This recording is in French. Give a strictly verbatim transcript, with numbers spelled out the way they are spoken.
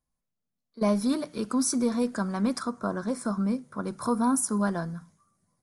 La ville est considérée comme la métropole réformée pour les provinces wallonnes.